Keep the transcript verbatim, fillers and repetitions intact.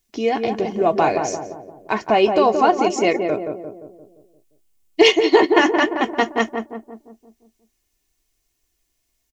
líquida, entonces lo apagas. Hasta ahí todo fácil, ¿cierto?